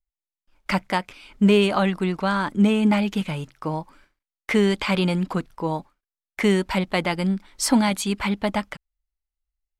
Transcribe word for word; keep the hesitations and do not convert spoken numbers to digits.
각각 네 얼굴과 네 날개가 있고 그 다리는 곧고 그 발바닥은 송아지 발바닥